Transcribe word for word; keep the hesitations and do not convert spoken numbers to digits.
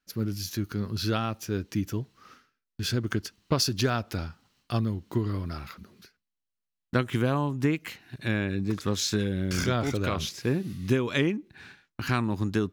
Maar dat is natuurlijk een zaadtitel. Dus heb ik het Passeggiata Anno Corona genoemd. Dankjewel, Dick. Uh, dit was uh, de podcast, hè? Deel één. We gaan nog een deel